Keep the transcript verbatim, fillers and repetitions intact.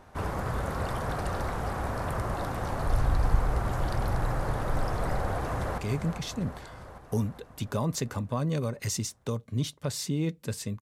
Gegengestimmt. Und die ganze Kampagne war, es ist dort nicht passiert, das sind